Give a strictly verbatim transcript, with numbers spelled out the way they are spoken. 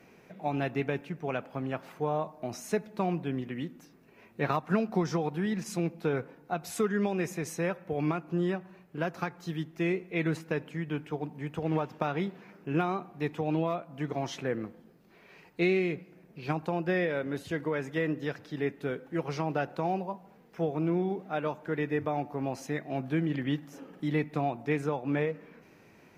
On a débattu pour la première fois en septembre deux mille huit et rappelons qu'aujourd'hui, ils sont absolument nécessaires pour maintenir l'attractivité et le statut de tour, du tournoi de Paris, l'un des tournois du Grand Chelem. Et j'entendais euh, M. Goasguen dire qu'il est euh, urgent d'attendre. Pour nous, alors que les débats ont commencé en deux mille huit, il est temps désormais